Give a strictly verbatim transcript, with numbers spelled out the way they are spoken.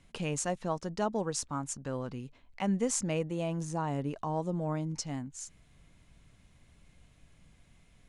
case I felt a double responsibility, and this made the anxiety all the more intense.